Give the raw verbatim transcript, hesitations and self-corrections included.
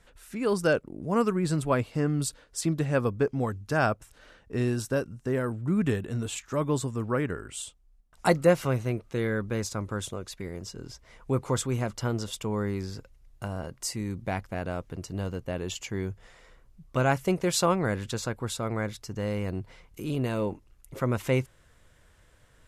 feels that one of the reasons why hymns seem to have a bit more depth is that they are rooted in the struggles of the writers. I definitely think they're based on personal experiences. Well, of course, we have tons of stories uh, to back that up and to know that that is true. But I think they're songwriters, just like we're songwriters today. And, you know, from a faith